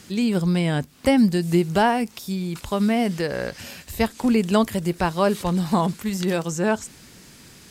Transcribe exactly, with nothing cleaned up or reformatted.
livre, mais un thème de débat qui promet de faire couler de l'encre et des paroles pendant plusieurs heures.